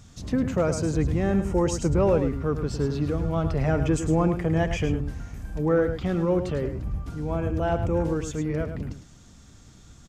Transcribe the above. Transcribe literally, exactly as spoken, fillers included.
Two trusses, again, for stability purposes. You don't want to have just one connection where it can rotate. You want it lapped over so you have